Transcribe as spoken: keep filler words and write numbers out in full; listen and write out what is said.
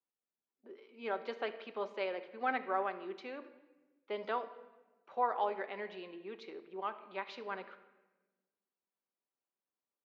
You know, just like people say, like, if you want to grow on YouTube, then don't pour all your energy into YouTube. You want, you actually want to